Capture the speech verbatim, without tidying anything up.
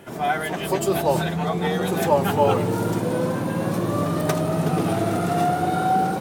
Fire engine. Foot to the floor. Foot to the floor and forward.